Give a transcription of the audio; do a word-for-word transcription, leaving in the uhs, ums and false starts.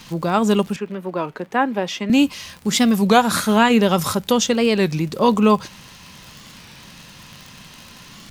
מבוגר, זה לא פשוט מבוגר קטן, והשני הוא שהמבוגר אחראי לרווחתו של הילד, לדאוג לו,